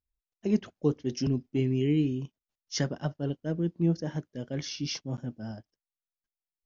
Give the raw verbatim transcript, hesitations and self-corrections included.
اگه تو قطب جنوب بمیری، شب اول قبرت میفته حداقل شیش ماه بعد.